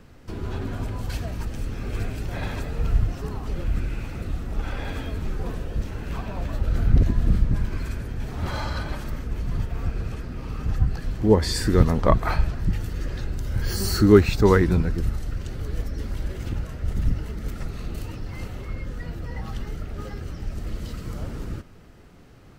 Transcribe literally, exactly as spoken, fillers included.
オアシスがなんかすごい人がいるんだけど、